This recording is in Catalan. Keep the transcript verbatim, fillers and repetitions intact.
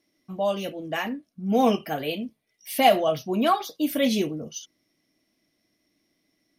Amb oli abundant, molt calent, feu els bunyols i fregiu-los.